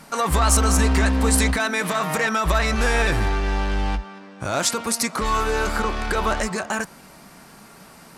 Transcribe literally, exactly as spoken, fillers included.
Вас развлекать пустяками во время войны. А что пустяковее хрупкого эго арт